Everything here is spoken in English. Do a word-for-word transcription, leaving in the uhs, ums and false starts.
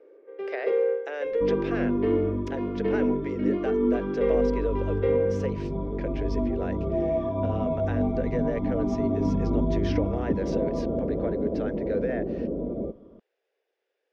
Okay, and Japan. And Japan would be the, that, that uh, basket of, of safe countries, if you like. Um, and again, their currency is, is not too strong either, so it's probably quite a good time to go there.